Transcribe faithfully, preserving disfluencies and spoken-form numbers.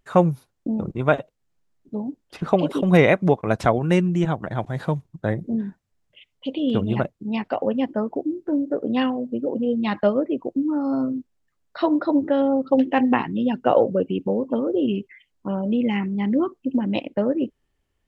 không, Ừ, kiểu như vậy, đúng. chứ không Thế thì không hề ép buộc là cháu nên đi học đại học hay không đấy, ừ. Thế thì kiểu như nhà vậy. nhà cậu với nhà tớ cũng tương tự nhau, ví dụ như nhà tớ thì cũng ờ, không không cơ không căn bản như nhà cậu, bởi vì bố tớ thì ờ, đi làm nhà nước, nhưng mà mẹ tớ thì